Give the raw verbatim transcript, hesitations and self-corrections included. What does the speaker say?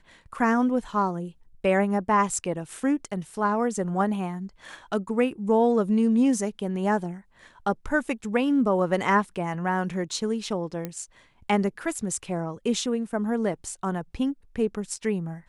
crowned with holly, bearing a basket of fruit and flowers in one hand, a great roll of new music in the other, a perfect rainbow of an Afghan round her chilly shoulders, and a Christmas carol issuing from her lips on a pink paper streamer.